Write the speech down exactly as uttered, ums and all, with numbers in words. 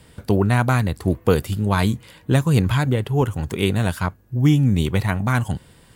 ประตูหน้าบ้านเนี่ยถูกเปิดทิ้งไว้แล้วก็เห็นภาพยายทวดของตัวเองนั่นแหละครับวิ่งหนีไปทางบ้านของ